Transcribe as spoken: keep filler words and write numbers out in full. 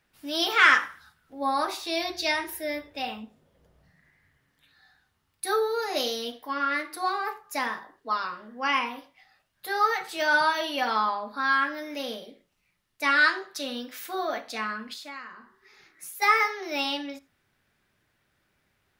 你好，我是郑思典。独立工作者王伟，独就有黄历，当今副长校，森林。